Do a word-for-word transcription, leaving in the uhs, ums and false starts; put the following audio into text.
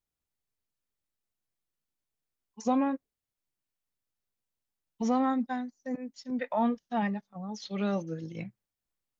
O zaman o zaman ben senin için bir on tane falan soru hazırlayayım.